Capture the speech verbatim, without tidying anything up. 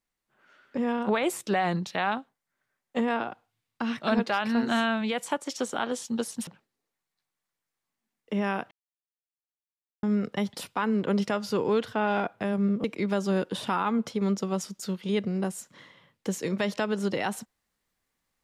Ja. Wasteland, ja. Ja. Ach Gott, und dann, äh, jetzt hat sich das alles ein bisschen... Ja. Ähm, echt spannend. Und ich glaube, so ultra ähm, über so Schamthemen und sowas so zu reden, dass das irgendwie, ich glaube, so der erste